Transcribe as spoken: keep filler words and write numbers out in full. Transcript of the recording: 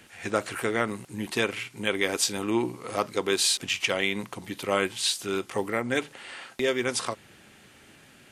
հետաքրքրական նյութեր ներկայացնելու հատկապես բջջային computerized programներ եւ իրենց